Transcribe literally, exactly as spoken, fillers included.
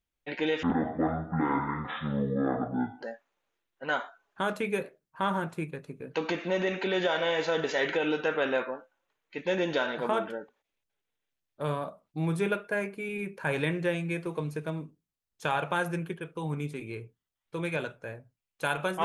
के लिए फिर अपन प्लानिंग शुरू कर देते हैं, है ना? हाँ ठीक है, हाँ हाँ ठीक है ठीक है। तो कितने दिन के लिए जाना है ऐसा डिसाइड कर लेते हैं पहले अपन। कितने दिन जाने का बोल हाँ रहे अ, मुझे लगता है कि थाईलैंड जाएंगे तो कम से कम चार पांच दिन की ट्रिप तो होनी चाहिए। तुम्हें क्या लगता है, चार पांच